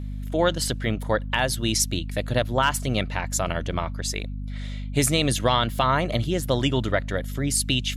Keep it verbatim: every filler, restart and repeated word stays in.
for the Supreme Court as we speak that could have lasting impacts on our democracy. His name is Ron Fine, and he is the legal director at Free Speech